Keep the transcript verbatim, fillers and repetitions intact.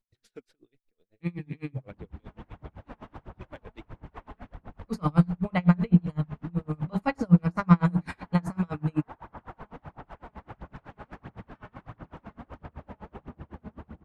thực sự ấy, kiểu thế. Ừm, ừm, ừm. Hoặc là kiểu như một cái bạn không phải nhất định. Ôi giời ơi, môn đánh bắn đỉnh thì là, ờ, perfect rồi, làm sao mà làm sao mà mình